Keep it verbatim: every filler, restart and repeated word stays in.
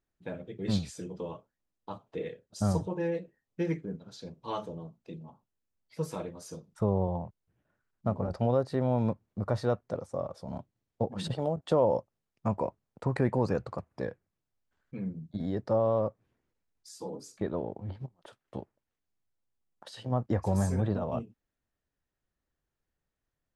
みたいなのを結構意識することはあって、うん、そこで出てくるのが確かにパートナーっていうのは一つありますよね。そう。なんかね、友達もむ昔だったらさ、その、お、明日暇じゃあ、なんか、東京行こうぜとかって言えたけど、今ちょっと、明日暇、いや、ごめん、無理だわ。